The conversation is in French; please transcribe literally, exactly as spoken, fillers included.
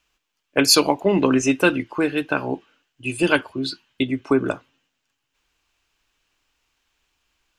Elle se rencontre dans les États du Querétaro, du Veracruz et du Puebla.